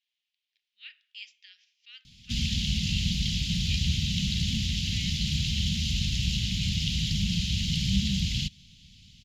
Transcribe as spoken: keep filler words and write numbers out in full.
What is the